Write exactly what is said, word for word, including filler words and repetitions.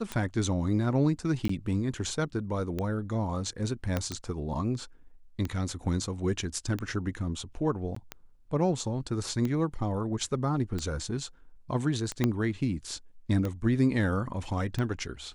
The fact is owing not only to the heat being intercepted by the wire gauze as it passes to the lungs, in consequence of which its temperature becomes supportable, but also to the singular power which the body possesses of resisting great heats and of breathing air of high temperatures.